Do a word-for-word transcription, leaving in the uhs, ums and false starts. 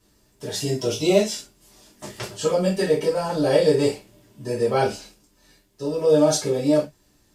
trescientos diez. Solamente le queda la L D de Deval. Todo lo demás que venía